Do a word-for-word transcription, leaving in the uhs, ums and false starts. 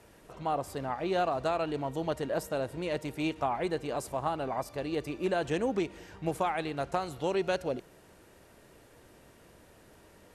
الأقمار الصناعية رادارا لمنظومة الإس ثلاثمئة في قاعدة أصفهان العسكرية إلى جنوب مفاعل ناتانز ضربت